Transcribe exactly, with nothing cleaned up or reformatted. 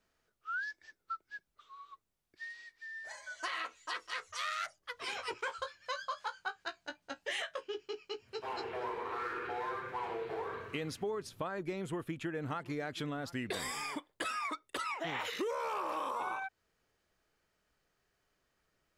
In sports, five games were featured in hockey action last evening.